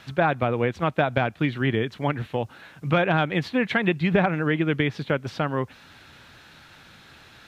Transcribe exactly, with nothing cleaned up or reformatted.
It's bad, by the way. It's not that bad. Please read it. It's wonderful. But um, instead of trying to do that on a regular basis throughout the summer,